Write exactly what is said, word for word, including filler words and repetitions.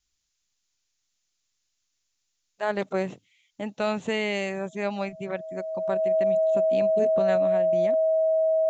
Dale, pues. Entonces ha sido muy divertido compartirte mis pasatiempos y ponernos al día.